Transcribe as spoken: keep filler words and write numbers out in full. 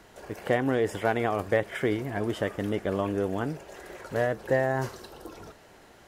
The camera is running out of battery. I wish I can make a longer one, but uh,